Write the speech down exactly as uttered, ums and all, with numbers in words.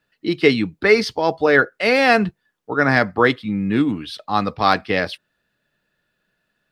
E K U baseball player, and we're going to have breaking news on the podcast.